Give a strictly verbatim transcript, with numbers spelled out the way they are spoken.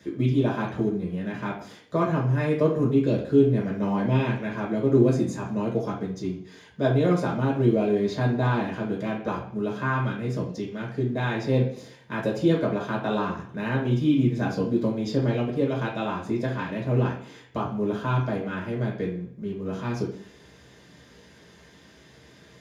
วิธีราคาทุนอย่างเงี้ยนะครับก็ทำให้ต้นทุนที่เกิดขึ้นเนี่ยมันน้อยมากนะครับแล้วก็ดูว่าสินทรัพย์น้อยกว่าความเป็นจริงแบบนี้เราสามารถ revaluation ได้นะครับโดยการปรับมูลค่ามันให้สมจริงมากขึ้นได้เช่นอาจจะเทียบกับราคาตลาดนะมีที่ดินสะสมอยู่ตรงนี้ใช่ไหมเราไปเทียบราคาตลาดซิจะขายได้เท่าไหร่ปรับมูลค่าไปมาให้มันเป็นมีมูลค่าสุด